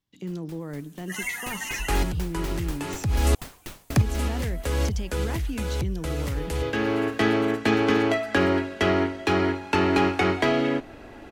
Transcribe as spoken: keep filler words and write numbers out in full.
in the Lord than to trust in human beings. It's better to take refuge in the Lord